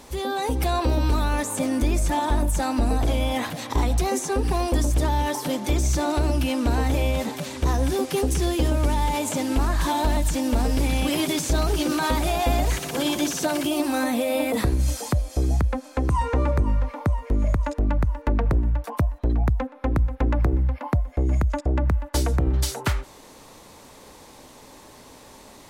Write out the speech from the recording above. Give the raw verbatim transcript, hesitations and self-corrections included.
Feel like I'm on Mars in this hot summer air. I dance among the stars with this song in my head. I look into your eyes and my heart's in my neck. With this song in my head, with this song in my head.